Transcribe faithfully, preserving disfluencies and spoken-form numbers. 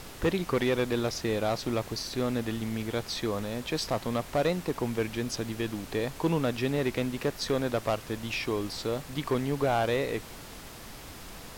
Per il Corriere della Sera, sulla questione dell'immigrazione, c'è stata un'apparente convergenza di vedute, con una generica indicazione da parte di Scholz di coniugare, e